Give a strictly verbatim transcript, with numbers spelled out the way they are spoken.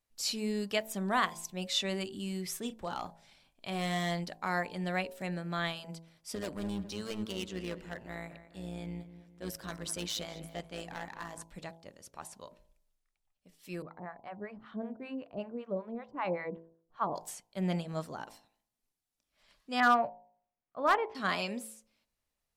to get some rest. Make sure that you sleep well and are in the right frame of mind so that when you do engage with your partner in those conversations, that they are as productive as possible. If you are ever hungry, angry, lonely, or tired, halt in the name of love. Now, a lot of times